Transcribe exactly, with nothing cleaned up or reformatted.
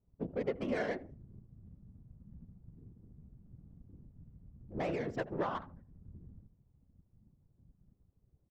Where the earth, layers of rock,